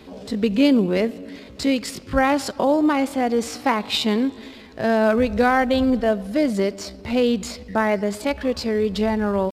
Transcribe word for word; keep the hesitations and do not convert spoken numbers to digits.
To begin with, to express all my satisfaction uh, regarding the visit paid by the Secretary General